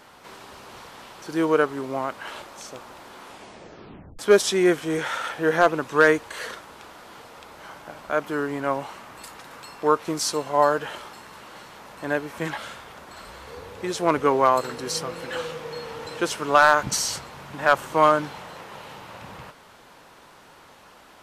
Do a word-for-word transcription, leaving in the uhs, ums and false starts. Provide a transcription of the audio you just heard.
to do whatever you want. So, especially if you you're having a break after, you know, working so hard and everything. You just want to go out and do something. Just relax and have fun.